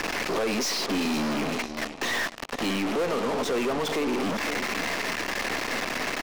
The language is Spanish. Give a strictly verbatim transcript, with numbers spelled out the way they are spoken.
tu raíz y, y bueno, ¿no? O sea, digamos que